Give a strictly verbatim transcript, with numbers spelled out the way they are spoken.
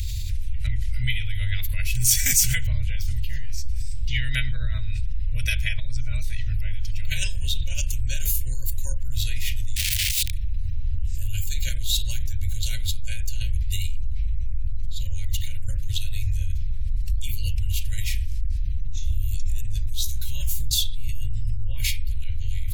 I'm immediately going off questions, so I apologize, but I'm curious. Do you remember um, what that panel was about that you were invited to join? The panel was about the metaphor of corporatization of the university. And I think I was selected because I was at that time a dean. So I was kind of representing the evil administration. Uh, and it was the conference in Washington, I believe,